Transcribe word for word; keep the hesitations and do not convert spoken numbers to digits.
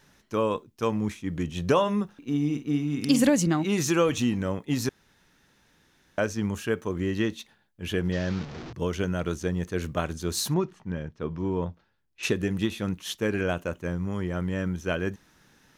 to, to musi być dom i... I, I z rodziną. I z rodziną. I z... razy muszę powiedzieć, że miałem Boże Narodzenie też bardzo smutne. To było siedemdziesiąt cztery lata temu. Ja miałem zaledwie